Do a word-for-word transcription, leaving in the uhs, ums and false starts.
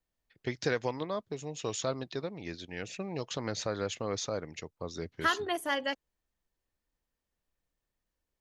Peki telefonda ne yapıyorsun? Sosyal medyada mı geziniyorsun yoksa mesajlaşma vesaire mi çok fazla Hem yapıyorsun? mesajlaşma